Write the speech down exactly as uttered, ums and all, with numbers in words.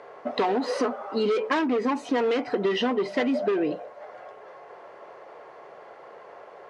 Tonce, il est un des anciens maîtres de Jean de Salisbury.